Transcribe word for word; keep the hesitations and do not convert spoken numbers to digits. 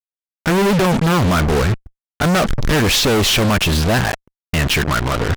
"I really don't know, my boy. I'm not prepared to say so much as that," answered my mother.